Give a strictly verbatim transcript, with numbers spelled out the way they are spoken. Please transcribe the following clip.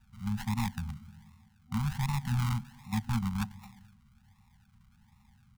من شروطها من شروطها وجود